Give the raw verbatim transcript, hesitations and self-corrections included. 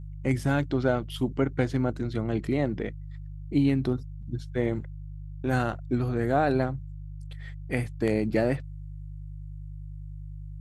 Exacto, o sea, súper pésima atención al cliente. Y entonces, este, la, los de Gala, este, ya